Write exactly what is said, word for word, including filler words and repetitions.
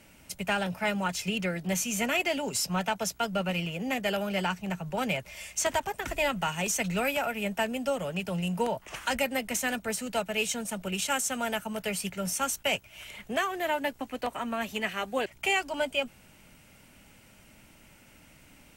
Hospital ang Crime Watch leader na si Zenaida Luz matapos pagbabarilin ng dalawang lalaking nakabonet sa tapat ng kanilang bahay sa Gloria Oriental, Mindoro nitong linggo. Agad nagkasa ng pursuit operations ang pulisya sa mga nakamotorsiklong suspect. Nauna raw nagpaputok ang mga hinahabol, kaya gumanti ang